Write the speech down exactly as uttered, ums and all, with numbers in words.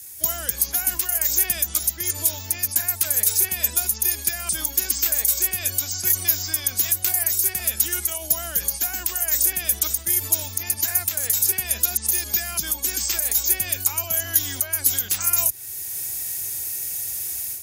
Word, direct, then the people in havoc, then let's get down to insect, then the sickness is infect, then you know where it's direct, then the people in havoc, then let's get down to insect, then I'll air you bastards out.